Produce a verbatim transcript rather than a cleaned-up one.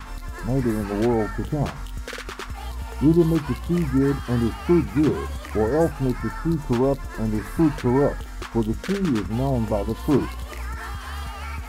Might in the world to come. Either make the tree good and its fruit good, or else make the tree corrupt and its fruit corrupt, for the tree is known by the fruit.